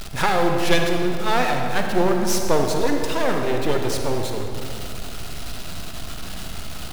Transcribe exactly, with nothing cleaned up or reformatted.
Now, gentlemen, I am at your disposal, entirely at your disposal.